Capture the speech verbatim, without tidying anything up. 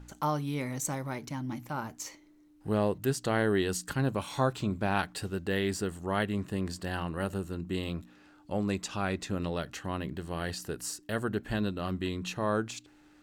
all year as I write down my thoughts. Well, this diary is kind of a harking back to the days of writing things down rather than being only tied to an electronic device that's ever dependent on being charged